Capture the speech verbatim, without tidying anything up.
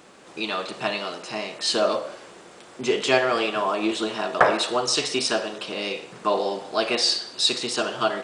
you know, depending on the tank. So generally, you know, I usually have at least one sixty-seven K bulb, like a sixty-seven hundred